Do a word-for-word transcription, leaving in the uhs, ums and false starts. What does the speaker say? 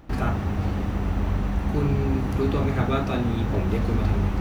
ครับคุณรู้ตัวไหมครับว่าตอนนี้ผมเรียกคุณมาทำไม